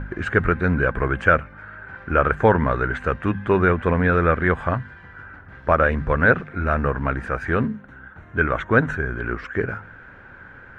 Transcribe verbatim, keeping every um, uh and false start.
es que pretende aprovechar la reforma del Estatuto de Autonomía de La Rioja para imponer la normalización del vascuence, del euskera.